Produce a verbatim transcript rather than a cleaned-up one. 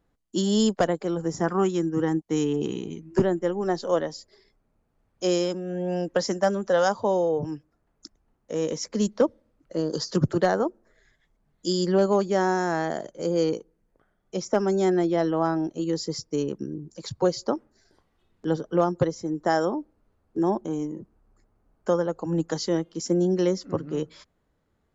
y para que los desarrollen durante, durante algunas horas, eh, presentando un trabajo eh, escrito, eh, estructurado, y luego ya eh, esta mañana ya lo han ellos este, expuesto, los, lo han presentado, ¿no? Eh, toda la comunicación aquí es en inglés porque uh-huh.